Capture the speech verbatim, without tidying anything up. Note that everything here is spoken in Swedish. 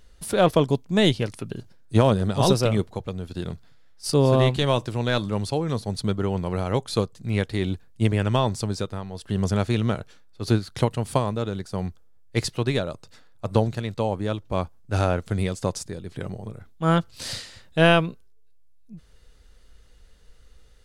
För i alla fall gått mig helt förbi. Ja, men allting är uppkopplat nu för tiden. Så, så det kan ju vara alltid från äldreomsorgen och sånt som är beroende av det här också, ner till gemene man som vill sätta hemma och streama sina filmer. Så, så det är klart som fan det hade liksom exploderat. Att de kan inte avhjälpa det här för en hel stadsdel i flera månader. Nej. Um,